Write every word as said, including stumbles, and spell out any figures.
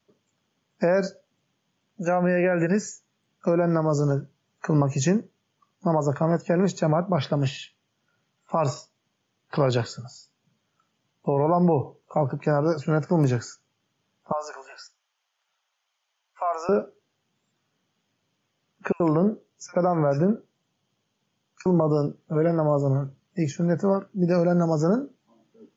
Eğer camiye geldiniz, öğlen namazını kılmak için namaza kâmet gelmiş, cemaat başlamış. Farz kılacaksınız. Doğru olan bu. Kalkıp kenarda sünnet kılmayacaksın. Farzı kılacaksın. Farzı kıldın, selam verdin. Kılmadığın öğlen namazının ilk sünneti var. Bir de öğlen namazının